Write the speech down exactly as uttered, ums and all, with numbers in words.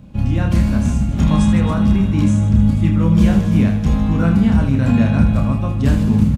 Diabetes, osteoartritis, fibromyalgia, kurangnya aliran darah ke otot jantung.